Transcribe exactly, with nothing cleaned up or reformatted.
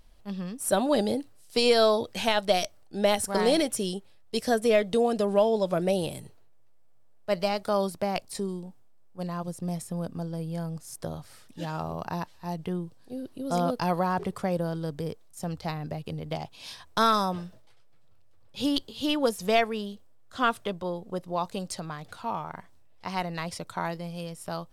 mm-hmm. some women feel, have that masculinity right. because they are doing the role of a man. But that goes back to when I was messing with my little young stuff, y'all. I, I do. You, you was uh, little... I robbed the cradle a little bit sometime back in the day. Um, he he was very comfortable with walking to my car. I had a nicer car than his, so